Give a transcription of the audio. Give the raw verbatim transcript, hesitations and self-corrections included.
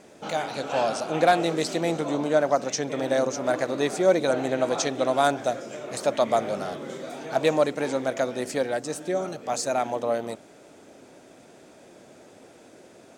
Che cosa? Un grande investimento di un milione e quattrocentomila euro sul mercato dei fiori che dal millenovecentonovanta è stato abbandonato. Abbiamo ripreso il mercato dei fiori, la gestione, passerà molto probabilmente